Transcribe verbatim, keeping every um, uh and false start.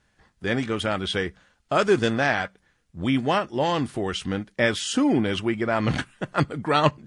Then he goes on to say, other than that, we want law enforcement as soon as we get on the, on the ground